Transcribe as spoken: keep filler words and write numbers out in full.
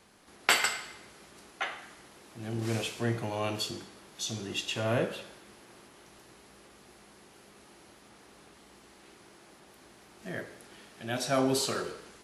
And then we're going to sprinkle on some, some of these chives. There. And that's how we'll serve it.